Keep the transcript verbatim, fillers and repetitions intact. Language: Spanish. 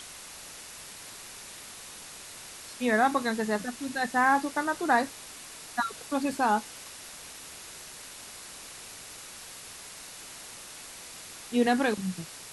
Sí, ¿verdad? Porque aunque sea esa fruta, esa azúcar natural, está procesada. Y una pregunta.